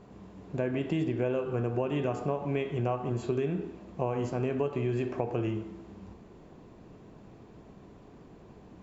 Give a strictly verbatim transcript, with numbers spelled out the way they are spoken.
Diabetes develops when the body does not make enough insulin or is unable to use it properly.